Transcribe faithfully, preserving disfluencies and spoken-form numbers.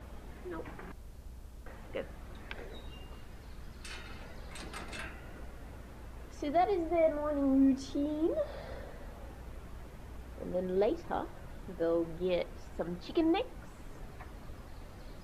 Nope. Good. So that is their morning routine. And then later, they'll get some chicken necks